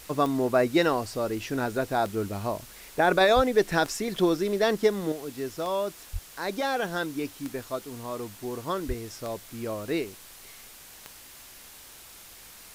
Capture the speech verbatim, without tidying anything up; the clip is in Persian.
و مبین آثار ایشون حضرت عبدالبها در بیانی به تفصیل توضیح میدن که معجزات اگر هم یکی بخواد اونها رو برهان به حساب بیاره،